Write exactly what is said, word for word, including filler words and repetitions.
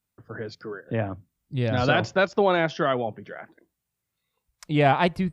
for his career. Yeah. Yeah. Now so. that's that's the one Astro I won't be drafting. Yeah, I do